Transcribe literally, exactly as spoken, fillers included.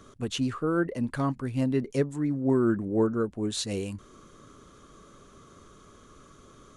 but she heard and comprehended every word Wardrop was saying.